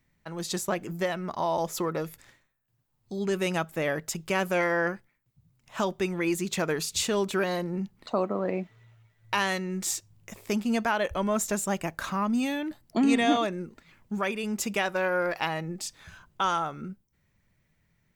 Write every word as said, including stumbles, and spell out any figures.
and was just like them all sort of living up there together, helping raise each other's children. Totally. And thinking about it almost as like a commune, mm-hmm. you know, and writing together and um